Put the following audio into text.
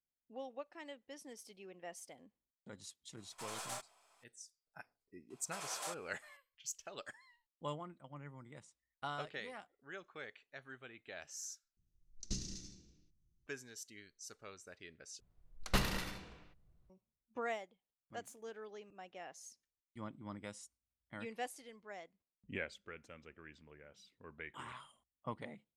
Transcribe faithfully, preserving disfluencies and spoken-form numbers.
Well, what kind of business did you invest in? Should I just should I just spoil things? It's uh, it's not a spoiler. Just tell her. Well, I want I want everyone to guess. Uh, okay, yeah. Real quick, everybody guess. Business do you suppose that he invested? Bread. That's literally my guess. You want you want to guess, Eric? You invested in bread. Yes, bread sounds like a reasonable guess. Or bakery. Wow. Okay.